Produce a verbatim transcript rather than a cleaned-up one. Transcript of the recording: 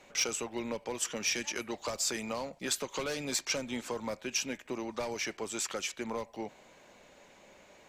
przez ogólnopolską sieć edukacyjną. Jest to kolejny sprzęt informatyczny, który udało się pozyskać w tym roku.